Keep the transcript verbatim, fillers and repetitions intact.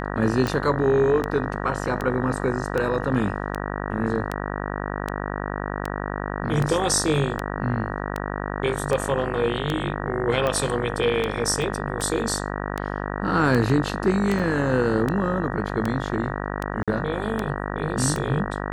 Mas a gente acabou tendo que passear pra ver umas coisas pra ela também. Entendeu? Mas... Então, assim, hum. pelo que tu tá falando aí, o relacionamento é recente de vocês? Ah, a gente tem é, um ano praticamente aí. Já. É, é recente. Uhum.